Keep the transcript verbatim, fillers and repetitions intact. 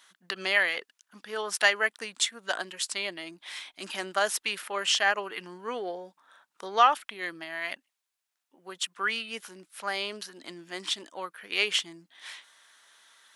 demerit appeals directly to the understanding, and can thus be foreshadowed in rule. The loftier merit, which breathes and flames in invention or creation,